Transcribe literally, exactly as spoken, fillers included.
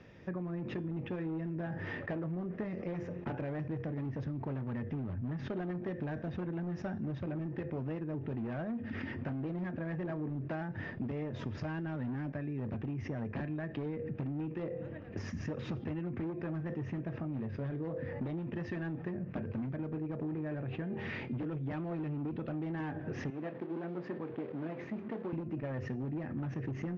Como ha dicho el ministro de Vivienda, Carlos Montes, es a través de esta organización colaborativa. No es solamente plata sobre la mesa, no es solamente poder de autoridades, también es a través de la voluntad de Susana, de Natalie, de Patricia, de Carla, que permite sostener un proyecto de más de trescientas familias. Eso es algo bien impresionante, para, también para la política pública de la región. Yo los llamo y les invito también a seguir articulándose, porque no existe política de seguridad más eficiente